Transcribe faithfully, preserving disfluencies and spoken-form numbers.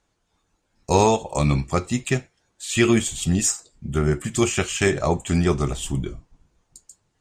Or, en homme pratique, Cyrus Smith devait plutôt chercher à obtenir de la soude.